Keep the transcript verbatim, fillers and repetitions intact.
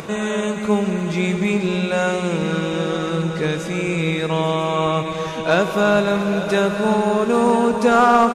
منكم جبلا كثيرا أفلم تكونوا تعقلون